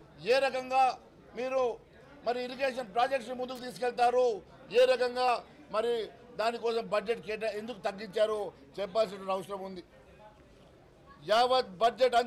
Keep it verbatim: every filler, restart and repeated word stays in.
ఏ రకంగా మీరు మరి ఇరిగేషన్ ప్రాజెక్ట్స్ ముందుకు తీసుకెళ్తారు, ఏ రకంగా మరి దానికోసం బడ్జెట్ కేటా ఎందుకు తగ్గించారో చెప్పాల్సిన అవసరం ఉంది. యావత్ బడ్జెట్